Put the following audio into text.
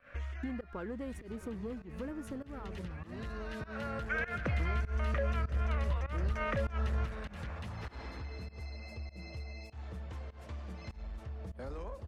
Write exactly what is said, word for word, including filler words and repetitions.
இந்த பழுதை சரி செய்ய இவ்வளவு செலவு ஆகுமா? ஹலோ.